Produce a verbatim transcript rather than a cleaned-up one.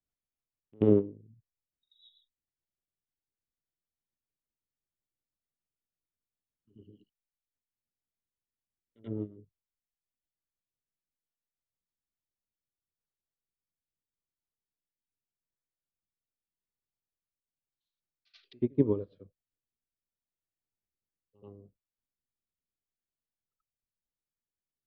হুম। হুম, হুম, ঠিকই বলেছো। হুম,